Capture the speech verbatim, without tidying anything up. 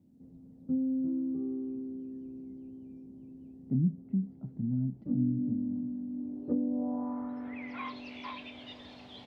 The Mistress of the Night Museum.